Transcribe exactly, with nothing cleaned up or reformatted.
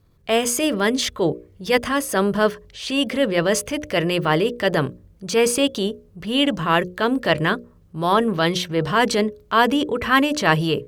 ऐसे वंश को यथासंभव शीघ्र व्यवस्थित करने वाले कदम, जैसे कि भीड़ भाड़ कम करना, मौन वंश विभाजन आदि उठाने चाहिए।